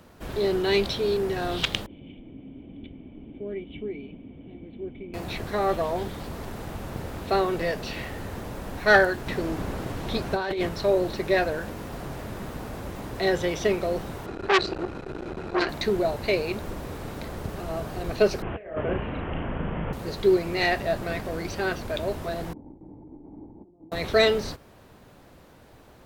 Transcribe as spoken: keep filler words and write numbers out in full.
In nineteen forty-three, I was working in Chicago, found it hard to keep body and soul together as a single person, not too well paid. Uh, I'm a physical therapist, was doing that at Michael Reese Hospital when my friends